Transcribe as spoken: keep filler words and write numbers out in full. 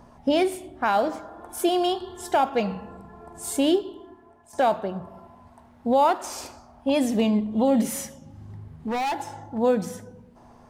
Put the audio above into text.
his house. See me stopping. See stopping. Watch his woods. Watch woods.